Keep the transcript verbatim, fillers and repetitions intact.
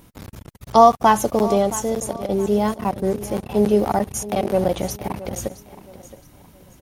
All classical dances of India have roots in Hindu arts and religious practices.